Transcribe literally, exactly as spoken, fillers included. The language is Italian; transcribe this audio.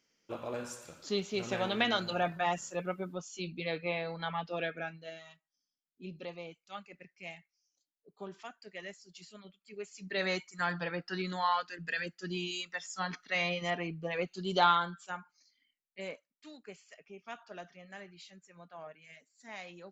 La palestra Sì, sì, non è secondo me non un... dovrebbe essere proprio possibile che un amatore prende il brevetto, anche perché col fatto che adesso ci sono tutti questi brevetti, no? Il brevetto di nuoto, il brevetto di personal trainer, il brevetto di danza, eh, tu che, se- che hai fatto la triennale di scienze motorie sei